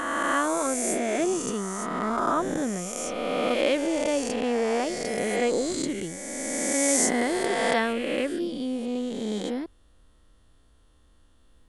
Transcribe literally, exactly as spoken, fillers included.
Down every evening.